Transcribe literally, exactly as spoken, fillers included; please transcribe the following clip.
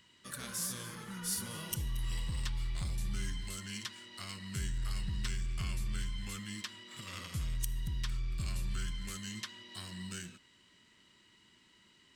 Picasso, smoke. I make money. I make, I make, I make money. I make money. I make.